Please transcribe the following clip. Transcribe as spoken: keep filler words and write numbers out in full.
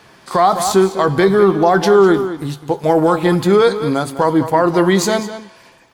crops are bigger, larger, he's put more work into it, and that's probably part of the reason.